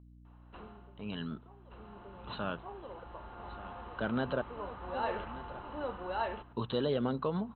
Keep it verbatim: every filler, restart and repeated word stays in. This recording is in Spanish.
en el, o sea, carne atrás. Ustedes le llaman ¿cómo?